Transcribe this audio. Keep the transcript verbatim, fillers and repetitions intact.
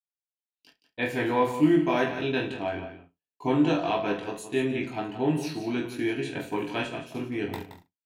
Er verlor früh beide Elternteile, konnte aber trotzdem die Kantonsschule Zürich erfolgreich absolvieren.